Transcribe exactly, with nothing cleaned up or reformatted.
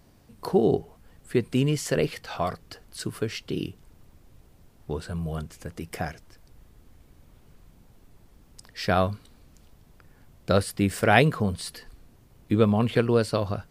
Co, für den ist recht hart zu verstehen, was er meint, der Descartes. Schau, dass die Freienkunst über mancherlei Sachen